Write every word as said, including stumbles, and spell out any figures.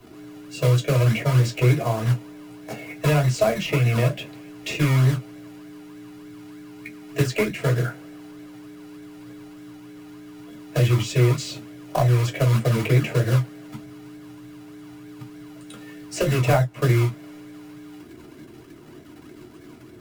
So it's going to want to turn this gate on. And then I'm side chaining it to this gate trigger. As you can see, it's obviously coming from the gate trigger. Set the attack pretty